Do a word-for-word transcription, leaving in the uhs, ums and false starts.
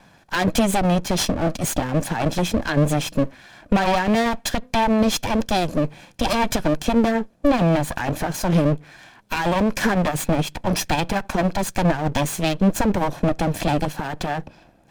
antisemitischen und islamfeindlichen Ansichten. Marianne tritt dem nicht entgegen. Die älteren Kinder nehmen es einfach so hin. Alan kann das nicht und später kommt es genau deswegen zum Bruch mit dem Pflegevater.